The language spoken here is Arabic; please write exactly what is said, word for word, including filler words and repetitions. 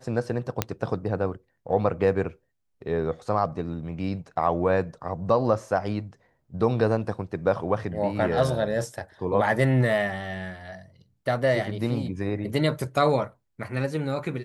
الناس اللي انت كنت بتاخد بيها دوري. عمر جابر، آه، حسام عبد المجيد، عواد، عبد الله السعيد، دونجا ده انت كنت باخ- واخد هو كان بيه اصغر آه، يا اسطى. بطولات. وبعدين آه، بتاع ده سيف يعني الدين في الجزيري. الدنيا بتتطور، ما احنا لازم نواكب